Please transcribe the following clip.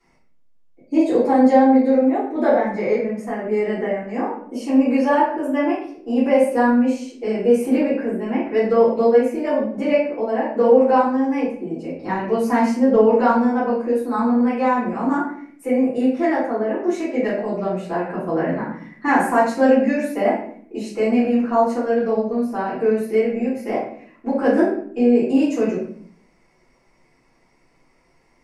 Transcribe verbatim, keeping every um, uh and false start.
Hiç utanacağım bir durum yok. Bu da bence evrimsel bir yere dayanıyor. Şimdi güzel kız demek iyi beslenmiş, e, besili bir kız demek ve do- dolayısıyla bu direkt olarak doğurganlığını etkileyecek. Yani bu sen şimdi doğurganlığına bakıyorsun anlamına gelmiyor ama senin ilkel ataların bu şekilde kodlamışlar kafalarına. Ha, saçları gürse, işte ne bileyim kalçaları dolgunsa, göğüsleri büyükse bu kadın e, iyi çocuk.